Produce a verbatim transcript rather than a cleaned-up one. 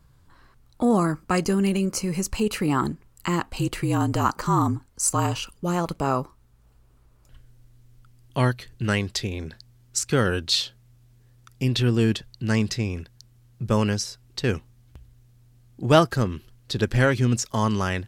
or by donating to his Patreon at patreon.com slash wildbow. Arc nineteen, Scourge. Interlude nineteen, Bonus two. Welcome to the Parahumans Online